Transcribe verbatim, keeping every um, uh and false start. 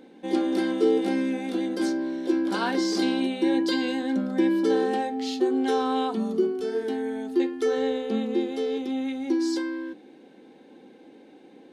I see a dim reflection of a perfect place.